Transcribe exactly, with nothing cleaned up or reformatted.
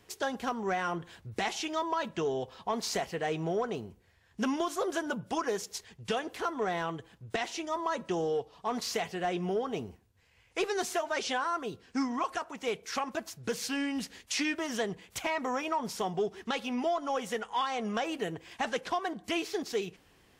don't come round bashing on my door on Saturday morning. The Muslims and the Buddhists don't come round bashing on my door on Saturday morning. Even the Salvation Army, who rock up with their trumpets, bassoons, tubas and tambourine ensemble, making more noise than Iron Maiden, have the common decency